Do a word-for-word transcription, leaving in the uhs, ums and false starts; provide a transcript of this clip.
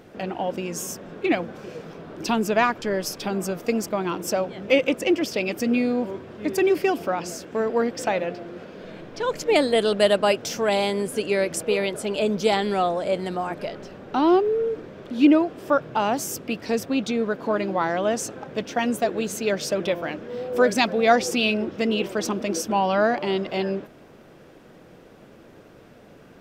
and all these, you know, tons of actors, tons of things going on. So it, it's interesting. It's a new, it's a new field for us. We're, we're excited. Talk to me a little bit about trends that you're experiencing in general in the market. Um, you know, for us, because we do recording wireless, the trends that we see are so different. For example, we are seeing the need for something smaller and, and